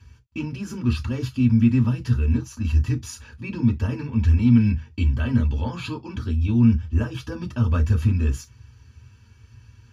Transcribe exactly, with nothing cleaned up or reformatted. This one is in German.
In diesem Gespräch geben wir dir weitere nützliche Tipps, wie du mit deinem Unternehmen in deiner Branche und Region leichter Mitarbeiter findest.